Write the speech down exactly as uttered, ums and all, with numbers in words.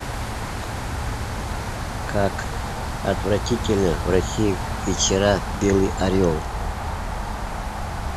Как отвратительно в России вечера Белый орел.